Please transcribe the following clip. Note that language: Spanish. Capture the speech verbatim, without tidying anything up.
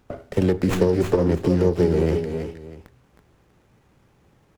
el episodio prometido de